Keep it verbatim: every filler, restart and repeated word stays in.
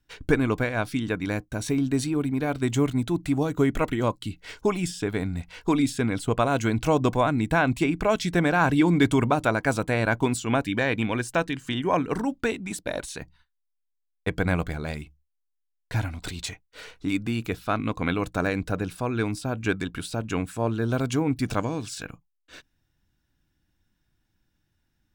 Penelopea, figlia diletta, se il desio rimirar dei giorni tutti vuoi coi propri occhi. Ulisse venne, Ulisse nel suo palagio entrò dopo anni tanti, e i proci temerari, onde turbata la casa Tera, consumati i beni, molestato il figliuol, ruppe e disperse. E Penelope a lei: cara nutrice, gli dii che fanno come lor talenta, del folle un saggio e del più saggio un folle, la ragion ti travolsero.